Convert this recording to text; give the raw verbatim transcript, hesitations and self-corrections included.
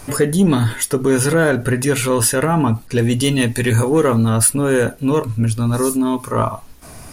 Необходимо, чтобы Израиль придерживался рамок для ведения переговоров на основе норм международного права.